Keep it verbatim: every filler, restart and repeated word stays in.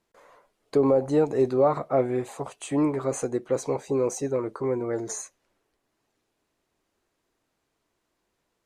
Thomas Dyrd-Edwards avait fortune grâce à des placements financiers dans le Commonwealth.